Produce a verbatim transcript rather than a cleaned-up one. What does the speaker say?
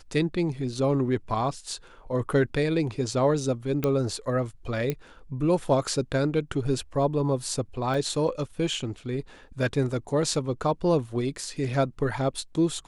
tinting his own repasts, or curtailing his hours of indolence or of play, Blue Fox attended to his problem of supply so efficiently that in the course of a couple of weeks he had perhaps two